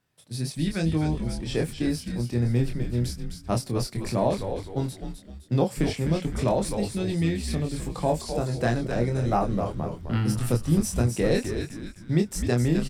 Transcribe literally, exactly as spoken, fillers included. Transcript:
Das ist wie wenn du ins Geschäft gehst und dir eine Milch mitnimmst, hast du was geklaut und noch viel schlimmer, du klaust nicht nur die Milch, sondern du verkaufst dann in deinem eigenen Laden nochmal. Also du verdienst dann Geld mit der Milch,